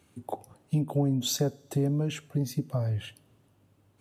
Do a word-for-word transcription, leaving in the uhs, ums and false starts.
incluindo sete temas principais.